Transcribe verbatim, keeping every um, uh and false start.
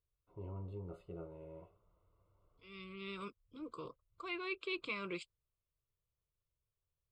日本人が好きだね。えー、なんか、海外経験ある人